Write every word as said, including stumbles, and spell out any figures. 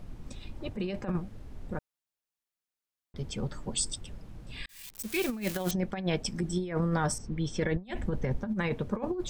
И при этом вот эти вот хвостики. Теперь мы должны понять, где у нас бисера нет. Вот это, на эту проволочку.